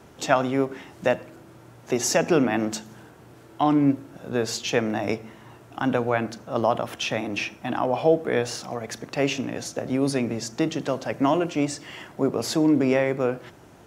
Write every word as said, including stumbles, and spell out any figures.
tell you that the settlement on this chimney underwent a lot of change. And our hope is, our expectation is that using these digital technologies, we will soon be able